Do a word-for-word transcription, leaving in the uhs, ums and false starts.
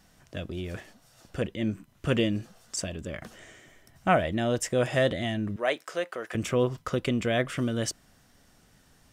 that we uh, put in put inside of there. All right, now let's go ahead and right click or control click and drag from this